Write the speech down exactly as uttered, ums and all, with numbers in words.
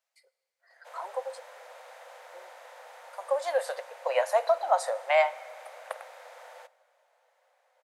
韓国人、うん、韓国人の人って結構野菜取ってますよね。